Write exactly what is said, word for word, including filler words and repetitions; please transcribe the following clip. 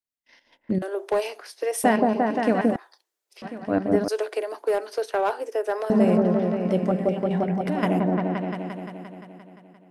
No lo puedes expresar porque, bueno, obviamente nosotros queremos cuidar nuestro trabajo y tratamos de, de poner mejor cara.